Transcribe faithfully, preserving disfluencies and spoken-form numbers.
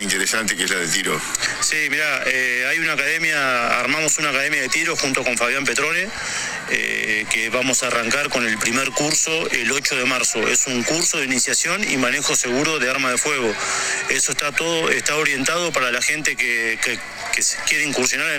interesante que es la de tiro. Sí, mirá, eh, hay una academia, armamos una academia de tiro junto con Fabián Petrone, eh, que vamos a arrancar con el primer curso el ocho de marzo. Es un curso de iniciación y manejo seguro de arma de fuego. Eso está todo, está orientado para la gente que, que, que quiere incursionar en